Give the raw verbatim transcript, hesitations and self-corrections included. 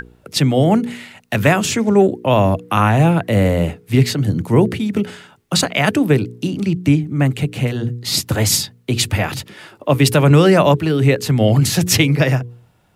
til morgen, erhvervspsykolog og ejer af virksomheden Grow People, og så er du vel egentlig det, man kan kalde stressekspert. Og hvis der var noget, jeg oplevede her til morgen, så tænker jeg,